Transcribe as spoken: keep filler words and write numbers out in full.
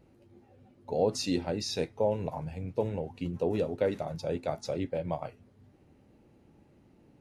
嗰次喺石崗南慶東路見到有雞蛋仔格仔餅賣